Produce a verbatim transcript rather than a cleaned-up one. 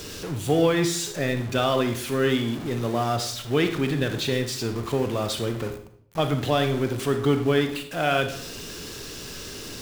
Voice and DALL-E three in the last week. We didn't have a chance to record last week, but I've been playing with it for a good week. Uh,